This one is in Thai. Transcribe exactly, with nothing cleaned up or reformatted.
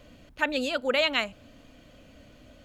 ทำอย่างนี้กับกูได้ยังไง